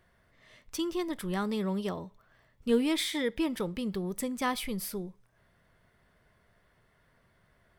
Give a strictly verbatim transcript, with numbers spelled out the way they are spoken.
今天的主要内容有：纽约市变种病毒增加迅速，